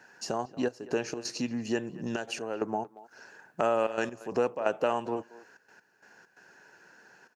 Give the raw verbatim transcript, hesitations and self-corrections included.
Il y a certaines choses qui lui viennent naturellement. Euh, il ne faudrait pas attendre